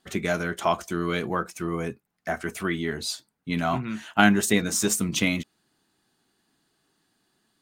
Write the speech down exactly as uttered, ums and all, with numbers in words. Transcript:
together, talk through it, work through it after three years. You know, mm-hmm. I understand the system changed.